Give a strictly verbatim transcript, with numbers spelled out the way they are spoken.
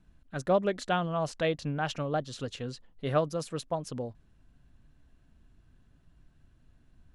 As God looks down on our state and national legislatures, he holds us responsible.